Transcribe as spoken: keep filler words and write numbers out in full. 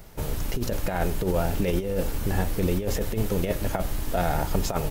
ที่จัดการตัวเลเยอร์นะฮะคือเลเยอร์เซตติ้งตรงนี้นะครับคำสั่ง